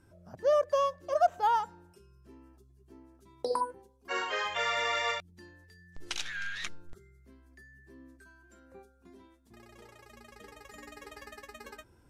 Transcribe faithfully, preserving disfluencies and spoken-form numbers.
아들당 읽었어.